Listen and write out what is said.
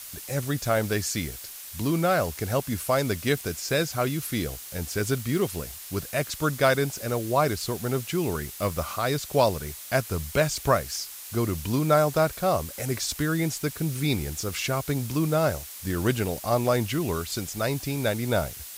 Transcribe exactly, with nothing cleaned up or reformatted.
every time they see it. Blue Nile can help you find the gift that says how you feel and says it beautifully, with expert guidance and a wide assortment of jewelry of the highest quality at the best price. Go to Blue Nile dot com and experience the convenience of shopping Blue Nile, the original online jeweler since nineteen ninety-nine.